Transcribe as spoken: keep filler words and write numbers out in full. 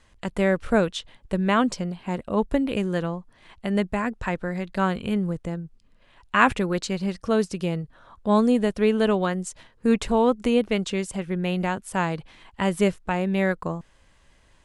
At their approach, the mountain had opened a little, and the bagpiper had gone in with them, after which it had closed again. Only the three little ones who told the adventures had remained outside, as if by a miracle.